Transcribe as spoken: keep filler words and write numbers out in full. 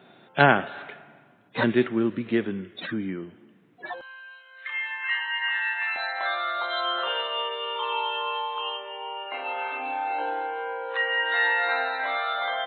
Ask, and it will be given to you.